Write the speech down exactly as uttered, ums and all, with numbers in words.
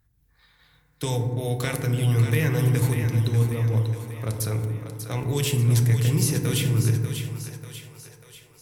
то по картам Union Pay она не доходит до одного процента. Там очень низкая комиссия, это очень выгодно.